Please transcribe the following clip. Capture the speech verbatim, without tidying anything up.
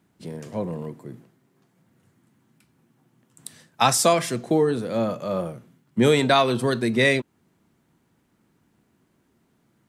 Again, hold on real quick. I saw Shakur's uh, uh, million dollars worth of game.